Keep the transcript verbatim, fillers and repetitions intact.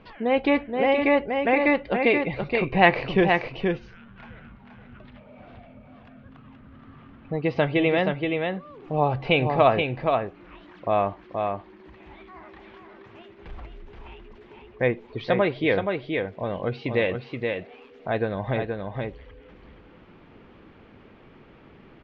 Make it, make it, make it. Okay, okay. Go back, go back, Goose. Can I get some healing, man? Some healing, man. Oh, thank God, thank God. Wow, wow. Wait, there's somebody here. Somebody here. Oh no, or is he dead? Or is he dead? I don't know. I don't know. I